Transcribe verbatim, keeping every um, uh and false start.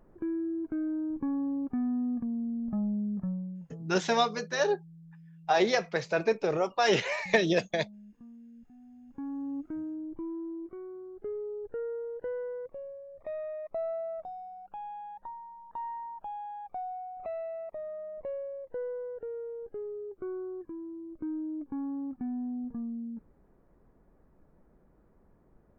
¿No se va a meter? Ahí a apestarte tu ropa y...